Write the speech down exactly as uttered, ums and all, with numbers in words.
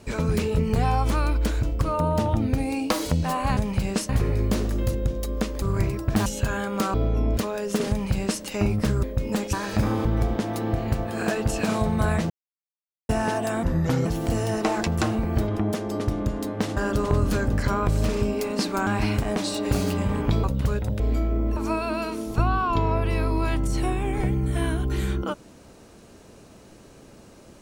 He never called me back in his way past time I was in his taker next time. I tell my that I'm method acting. Settle the coffee is my handshaking. I'll put never thought it would turn out.